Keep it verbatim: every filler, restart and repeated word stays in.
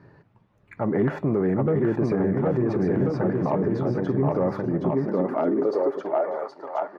Am elften November wird es einen Sankt Martinsumzug im Dorf geben.